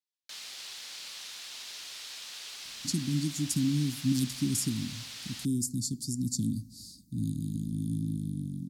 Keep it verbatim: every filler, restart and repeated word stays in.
Dzisiaj będzie wrzucony w majtki Osjały. Takie jest nasze przeznaczenie.